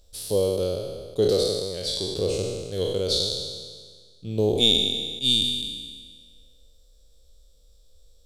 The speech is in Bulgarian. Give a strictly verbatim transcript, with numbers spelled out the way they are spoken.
в който аз някакво прошло не го харесвам. Но и, и